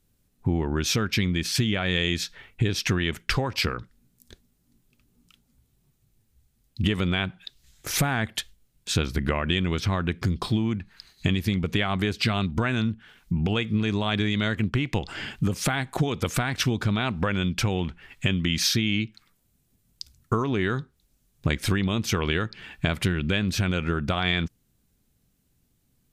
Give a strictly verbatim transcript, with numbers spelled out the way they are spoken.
who were researching the C I A's history of torture. Given that fact, says The Guardian, it was hard to conclude anything but the obvious. John Brennan blatantly lied to the American people. The fact, quote, the facts will come out, Brennan told N B C earlier, like three months earlier, after then Senator Dianne